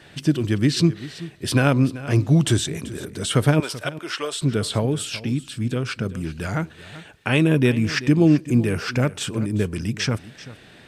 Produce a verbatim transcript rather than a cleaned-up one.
Und wir wissen, es nahm ein gutes Ende. Das Verfahren ist abgeschlossen, das Haus steht wieder stabil da. Einer, der die Stimmung in der Stadt und in der Belegschaft